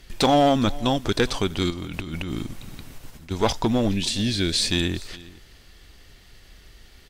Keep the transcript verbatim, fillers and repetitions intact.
Temps maintenant peut-être de, de, de, de voir comment on utilise ces,